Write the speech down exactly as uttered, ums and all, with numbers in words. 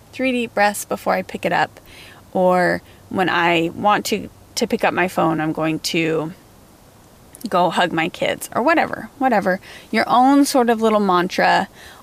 three deep breaths before I pick it up. Or when I want to, to pick up my phone, I'm going to go hug my kids or whatever, whatever. Your own sort of little mantra